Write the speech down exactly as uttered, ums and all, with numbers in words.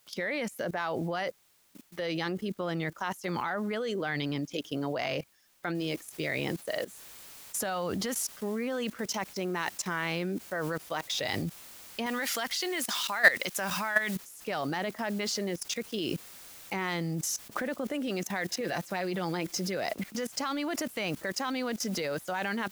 curious about what the young people in your classroom are really learning and taking away from the experiences. So just really protecting that time for reflection. And reflection is hard. It's a hard skill. Metacognition is tricky. And critical thinking is hard too. That's why we don't like to do it. Just tell me what to think or tell me what to do so I don't have